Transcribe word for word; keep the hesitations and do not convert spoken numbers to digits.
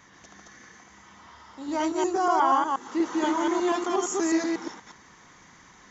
Я не знаю, теперь у меня трусы.